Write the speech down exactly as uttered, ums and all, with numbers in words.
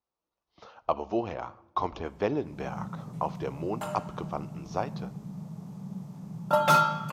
Aber woher kommt der Wellenberg auf der mondabgewandten Seite?